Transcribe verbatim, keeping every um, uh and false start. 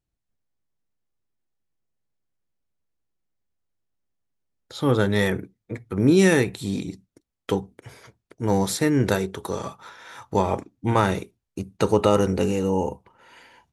そうだね。やっぱ宮城との仙台とかは前行ったことあるんだけど、